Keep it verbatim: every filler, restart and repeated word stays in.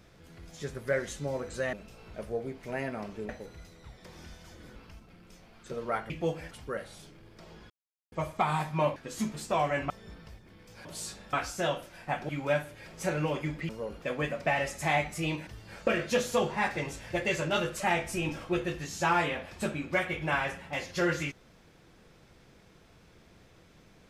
It's just a very small example of what we plan on doing to the Rock People Express. For five months, the superstar and my myself at U F telling all you people that we're the baddest tag team. But it just so happens that there's another tag team with the desire to be recognized as Jersey's